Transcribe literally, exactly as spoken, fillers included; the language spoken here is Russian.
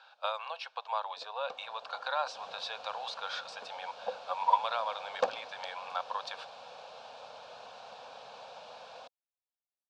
Ночью подморозило, и вот как раз вот вся эта роскошь с этими мраморными плитами напротив